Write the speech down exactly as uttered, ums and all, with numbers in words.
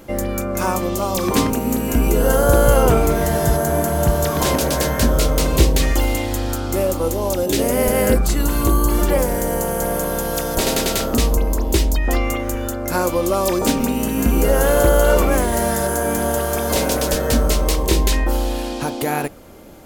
I will always be around. Never gonna let you down. I will always be around. I gotta